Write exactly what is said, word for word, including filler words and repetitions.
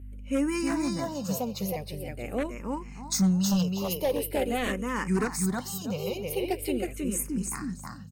해외여행은 구상천이라고 있는데요. 중미, 코스타리카나 유럽, 유럽 스페인을 생각 중이라고 있습니다.